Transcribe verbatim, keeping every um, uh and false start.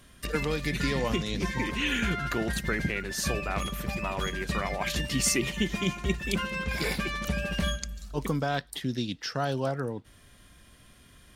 Get a really good deal on these. Gold spray paint is sold out in a fifty mile radius around Washington, D C Welcome back to the Trilateral